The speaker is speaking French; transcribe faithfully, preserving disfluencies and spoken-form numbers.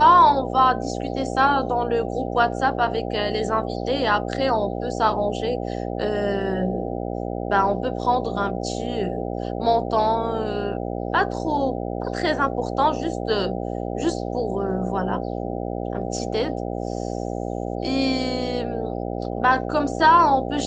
On va discuter ça dans le groupe WhatsApp avec euh, les invités et après on peut s'arranger. euh, ben, on peut prendre un petit euh, montant, euh, pas trop, pas très important, juste, euh, juste pour, euh, voilà, un petit aide. Et bah, comme ça, on peut